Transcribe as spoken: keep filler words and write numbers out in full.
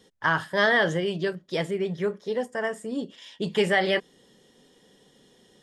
Ajá, así yo así de yo quiero estar así, y que salían